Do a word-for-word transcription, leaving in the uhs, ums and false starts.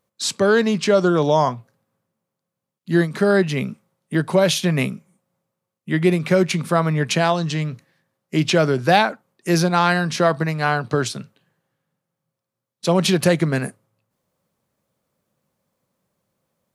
spurring each other along. You're encouraging, you're questioning, you're getting coaching from, and you're challenging each other. That is an iron sharpening iron person. So I want you to take a minute.